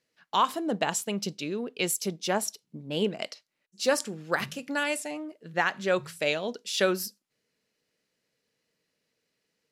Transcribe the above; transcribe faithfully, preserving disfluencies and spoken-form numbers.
Often the best thing to do is to just name it. Just recognizing that joke failed shows